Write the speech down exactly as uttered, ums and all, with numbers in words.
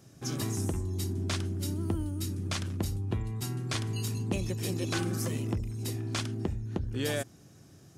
Independent music. Yeah.